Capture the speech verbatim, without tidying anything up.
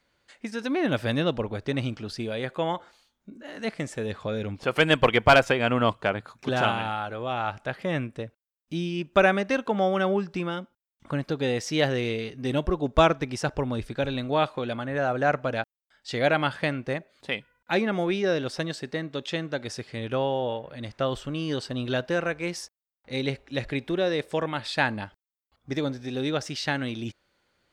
Y se terminan ofendiendo por cuestiones inclusivas. Y es como, déjense de joder un poco. Se ofenden porque Parasite ganó un Oscar. Escuchame. Claro, basta, gente. Y para meter como una última, con esto que decías de, de no preocuparte quizás por modificar el lenguaje o la manera de hablar para llegar a más gente. Sí. Hay una movida de los años setenta, ochenta que se generó en Estados Unidos, en Inglaterra, que es el, la escritura de forma llana. ¿Viste cuando te lo digo así llano y listo?